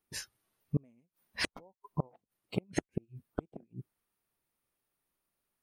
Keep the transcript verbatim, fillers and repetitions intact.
May spoke of chemistry between